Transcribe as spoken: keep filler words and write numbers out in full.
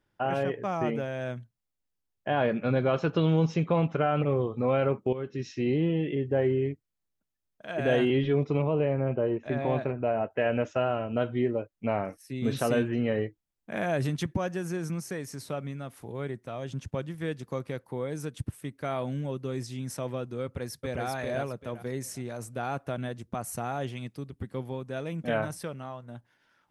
A Ai, Chapada, sim. é. É, o negócio é todo mundo se encontrar no, no aeroporto em si e daí, e daí É, ir junto no rolê, né? Daí se é, encontra da- até nessa, na vila, na, no sim, sim. chalezinho aí. É, a gente pode, às vezes, não sei, se sua mina for e tal, a gente pode ver de qualquer coisa, tipo, ficar um ou dois dias em Salvador pra Pra esperar esperar. ela, talvez se as datas, né, de passagem e tudo, porque o voo dela é É, internacional, né?